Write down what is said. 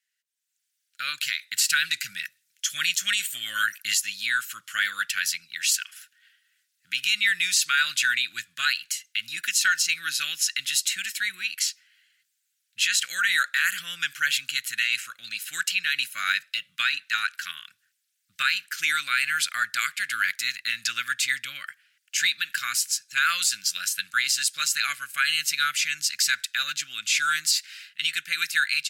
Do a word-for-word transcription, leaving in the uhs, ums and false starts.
Okay, it's time to commit. twenty twenty-four is the year for prioritizing yourself. Begin your new smile journey with Byte, and you could start seeing results in just two to three weeks. Just order your at-home impression kit today for only fourteen ninety-five at byte dot com. Byte clear liners are doctor-directed and delivered to your door. Treatment costs thousands less than braces, plus they offer financing options, accept eligible insurance, and you could pay with your H